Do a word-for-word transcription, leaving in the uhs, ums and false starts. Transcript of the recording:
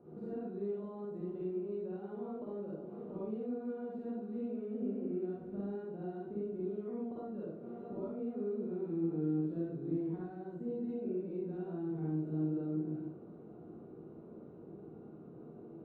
شر غاسق إذا وقب ومن شر النفاثات في العقد ومن شر حاسد إذا حسد.